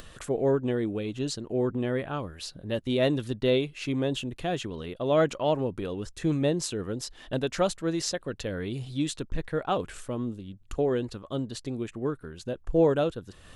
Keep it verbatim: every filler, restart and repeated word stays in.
for ordinary wages and ordinary hours, and at the end of the day she mentioned casually a large automobile with two men servants, and the trustworthy secretary used to pick her out from the torrent of undistinguished workers that poured out of the